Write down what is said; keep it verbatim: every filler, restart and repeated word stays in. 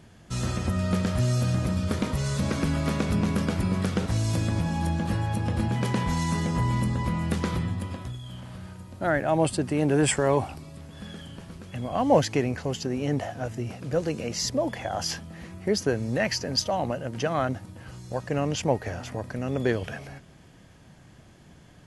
All right, almost at the end of this row, and we're almost getting close to the end of the building a smokehouse. Here's the next installment of John working on the smokehouse, working on the building.